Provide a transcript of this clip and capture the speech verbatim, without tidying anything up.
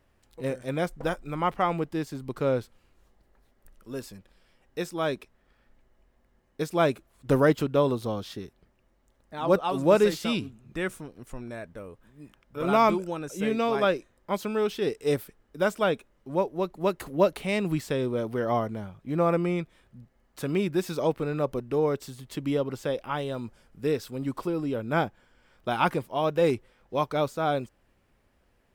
Okay. And, and that's that. My problem with this is because, listen, it's like, it's like the Rachel Dolezal shit. I was, what I was what is she different from that though? But no, I do want to say, you know, like, like on some real shit. If that's like what what what what can we say that we are now? You know what I mean? To me, this is opening up a door to to be able to say I am this when you clearly are not. Like I can all day walk outside and